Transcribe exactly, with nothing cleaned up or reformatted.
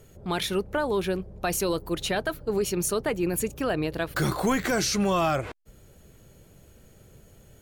Маршрут проложен. Поселок Курчатов, восемьсот одиннадцать километров. Какой кошмар!